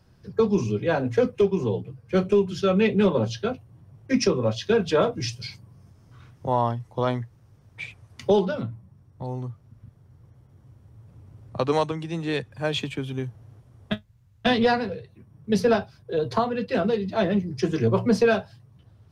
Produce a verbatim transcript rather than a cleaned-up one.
dokuzdur. Yani kök dokuz oldu. Kök dokuz dışarı ne, ne olarak çıkar? üç olarak çıkar. Cevap üçtür. Vay kolaymış. Oldu değil mi? Oldu. Adım adım gidince her şey çözülüyor. Yani mesela e, tamir ettiğin anda aynen çözülüyor. Bak mesela